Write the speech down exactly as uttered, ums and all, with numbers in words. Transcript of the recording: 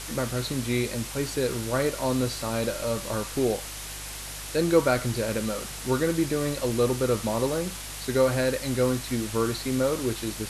by pressing G and place it right on the side of our pool. Then go back into edit mode. We're going to be doing a little bit of modeling, so go ahead and go into vertice mode, which is this